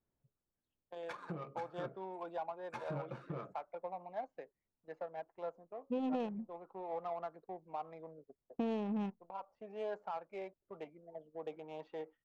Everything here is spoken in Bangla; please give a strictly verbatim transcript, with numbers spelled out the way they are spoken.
এ, ও যেহেতু ওই যে আমাদের আহ, ওই স্যারটার কথা মনে আছে, যে স্যার ম্যাথ ক্লাস নিত, হুম স্যার হুম কিন্তু ওকে খুব ওনা ওনাকে খুব মান্যগণ্য করতে। হুম হুম। তো ভাবছি যে স্যারকে একটু ডেকে নিয়ে আসবো, ডেকে নিয়ে এসে